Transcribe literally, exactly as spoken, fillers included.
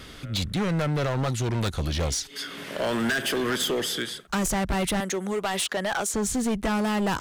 ciddi önlemler almak zorunda kalacağız. Azerbaycan Cumhurbaşkanı asılsız iddialarla